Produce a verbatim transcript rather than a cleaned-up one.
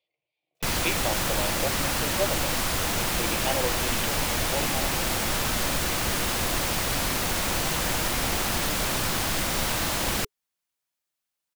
Discrete multipliers often include other modes, including analog digital and automatic.